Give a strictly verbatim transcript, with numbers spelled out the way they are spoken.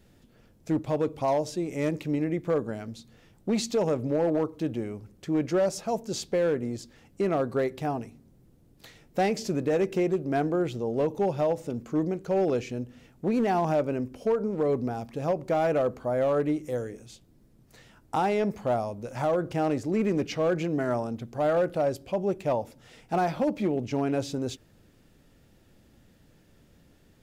Through public policy and community programs, we still have more work to do to address health disparities in our great county. Thanks to the dedicated members of the Local Health Improvement Coalition, we now have an important roadmap to help guide our priority areas. I am proud that Howard County is leading the charge in Maryland to prioritize public health, and I hope you will join us in this